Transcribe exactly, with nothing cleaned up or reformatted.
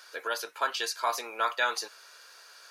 aggressive punches causing knockdowns.